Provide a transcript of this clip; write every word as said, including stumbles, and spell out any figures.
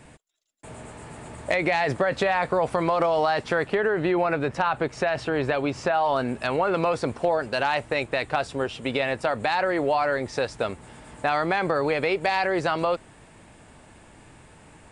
Hey guys, Brett Jackerl from Moto Electric, here to review one of the top accessories that we sell, and, and one of the most important that I think that customers should be getting. It's our battery watering system. Now remember, we have eight batteries on most